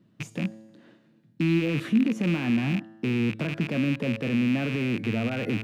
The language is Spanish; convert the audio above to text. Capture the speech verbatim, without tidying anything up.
Y el fin de semana, eh, prácticamente al terminar de grabar el